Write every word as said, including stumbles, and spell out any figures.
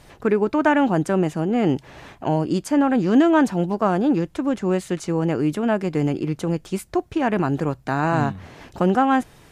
그리고 또 다른 관점에서는 어, 이 채널은 유능한 정부가 아닌 유튜브 조회수 지원에 의존하게 되는 일종의 디스토피아를 만들었다. 음. 건강한